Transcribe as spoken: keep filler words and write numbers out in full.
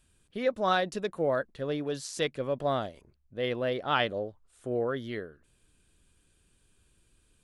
He applied to the court till he was sick of applying. They lay idle four years.